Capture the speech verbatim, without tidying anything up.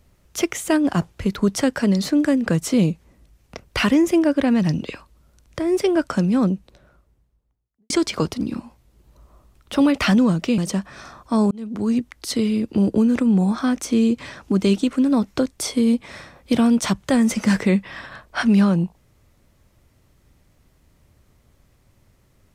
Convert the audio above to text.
책상 앞에 도착하는 순간까지 다른 생각을 하면 안 돼요. 딴 생각하면 늦어지거든요. 정말 단호하게 맞아. 아, 오늘 뭐 입지, 뭐 오늘은 뭐 하지, 뭐 내 기분은 어떻지, 이런 잡다한 생각을 하면